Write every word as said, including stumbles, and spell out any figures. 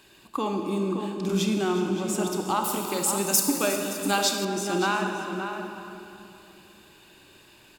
in družinam v srcu Afrike, seveda skupaj z našimi misionarji.